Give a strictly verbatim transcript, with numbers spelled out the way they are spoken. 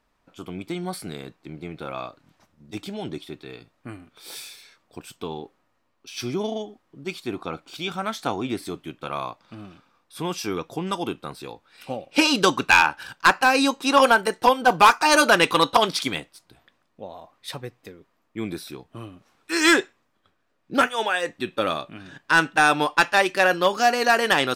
ちょっと見てみますねって見てみたらできもんできてて、うん、これちょっと腫瘍できてるから切り離した方がいいですよって言ったら、うん、その腫瘍がこんなこと言ったんですよ。ヘイドクター、値を切ろうなんて飛んだバカ野郎だねこのトンチキめっつってわあ喋ってる言うんですよ、うん、え何お前って言ったら、うん、あんたはもう値から逃れられないの